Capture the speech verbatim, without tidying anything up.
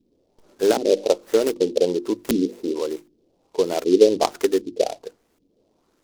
L'area attrazioni comprende tutti gli scivoli, con arrivo in vasche dedicate.